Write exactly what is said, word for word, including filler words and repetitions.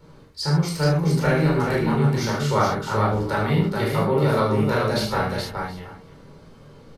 S'ha mostrat contrari al matrimoni homosexual, a l'avortament i a favor de la unitat d'Espanya.